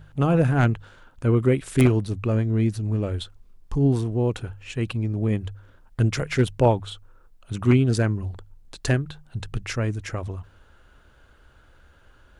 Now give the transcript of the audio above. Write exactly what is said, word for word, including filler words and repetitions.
On either hand there were great fields of blowing reeds and willows, pools of water shaking in the wind, and treacherous bogs, as green as emerald, to tempt and to betray the traveller.